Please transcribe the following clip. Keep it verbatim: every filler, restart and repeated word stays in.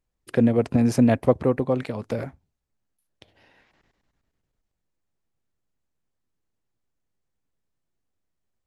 करने पड़ते हैं। जैसे नेटवर्क प्रोटोकॉल क्या होता है?